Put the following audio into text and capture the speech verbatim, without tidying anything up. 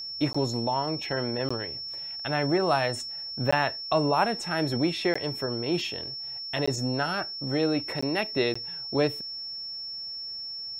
equals long-term memory. And I realized that a lot of times we share information and it's not really connected with